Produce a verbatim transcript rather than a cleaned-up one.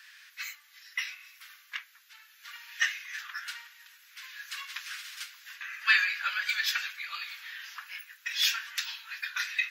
Wait, wait, I'm not even trying to be on you. Okay, I'm just trying to... Oh my god.